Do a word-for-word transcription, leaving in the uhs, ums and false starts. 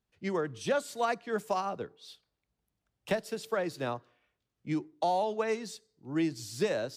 You are just like your fathers. Catch this phrase now. You always resist